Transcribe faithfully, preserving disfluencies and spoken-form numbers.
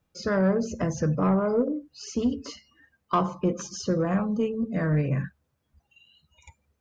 serves as a borough seat of its surrounding area.